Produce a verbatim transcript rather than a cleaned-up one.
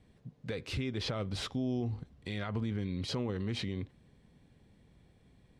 that kid that shot up the school, and I believe in somewhere in Michigan,